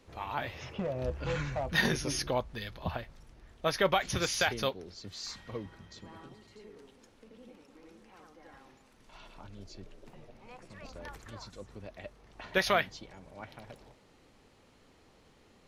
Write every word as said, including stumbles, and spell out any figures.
Bye. Scared. There's a squad nearby. Let's go back to the setup. Symbols have spoken to me. I need to. I need to up with an this way. I had.